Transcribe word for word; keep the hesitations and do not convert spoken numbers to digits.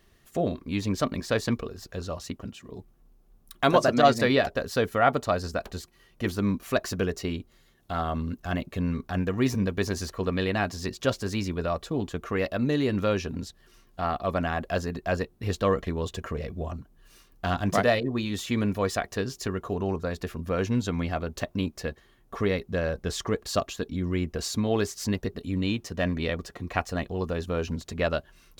form using something so simple as, as our sequence rule. And That's what that amazing. does, so yeah, that, so for advertisers, that just gives them flexibility, um, and it can. And the reason the business is called A Million Ads is it's just as easy with our tool to create a million versions uh, of an ad as it as it historically was to create one. Uh, and today right. we use human voice actors to record all of those different versions, and we have a technique to create the the script such that you read the smallest snippet that you need to then be able to concatenate all of those versions together